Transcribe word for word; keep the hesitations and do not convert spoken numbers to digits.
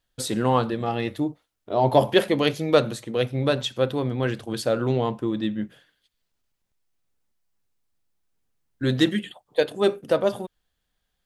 C'est lent à démarrer et tout. Euh, encore pire que Breaking Bad, parce que Breaking Bad, je sais pas toi, mais moi j'ai trouvé ça long un peu au début. Le début, tu trou- t'as trouvé, t'as pas trouvé?